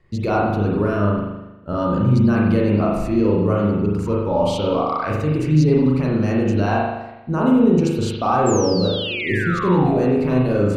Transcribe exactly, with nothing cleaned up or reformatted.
he's gotten to the ground, um, and he's not getting upfield running with the football. So I think if he's able to kind of manage that, not even in just the spy role, but if he's going to do any kind of